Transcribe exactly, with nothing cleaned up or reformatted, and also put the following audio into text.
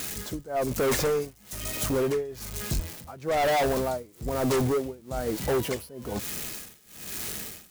two thousand thirteen, that's what it is. I dry it out when like when I go get with like Ocho Cinco.